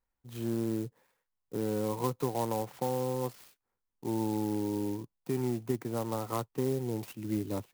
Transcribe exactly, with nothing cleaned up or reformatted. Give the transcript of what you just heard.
du euh, retour en enfance ou tenue d'examen ratée, même si lui il a